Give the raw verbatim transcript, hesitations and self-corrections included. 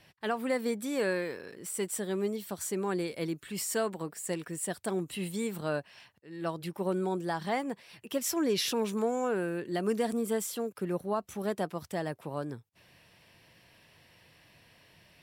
Alors vous l'avez dit, euh, cette cérémonie forcément elle est, elle est plus sobre que celle que certains ont pu vivre euh, lors du couronnement de la reine. Quels sont les changements, euh, la modernisation que le roi pourrait apporter à la couronne ?